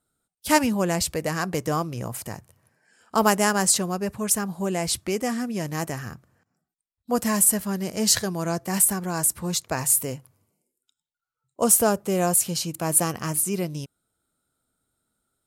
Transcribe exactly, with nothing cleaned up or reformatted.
کمی هلش بدهم به دام می افتد. آمدم از شما بپرسم هلش بدهم یا ندهم. متاسفانه عشق مراد دستم را از پشت بسته. استاد دراز کشید و زن از زیر نیم